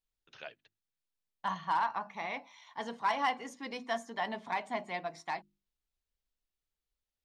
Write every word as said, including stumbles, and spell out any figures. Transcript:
betreibt. Aha, okay. Also Freiheit ist für dich, dass du deine Freizeit selber gestalten